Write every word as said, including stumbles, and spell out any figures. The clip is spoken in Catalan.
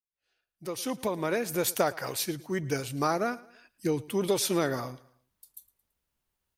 Del seu palmarès destaca el Circuit d'Asmara i el Tour del Senegal.